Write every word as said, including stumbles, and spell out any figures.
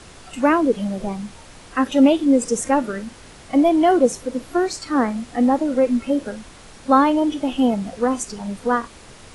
drowned him again, after making this discovery, and then noticed for the first time another written paper lying under the hand that rested on his lap.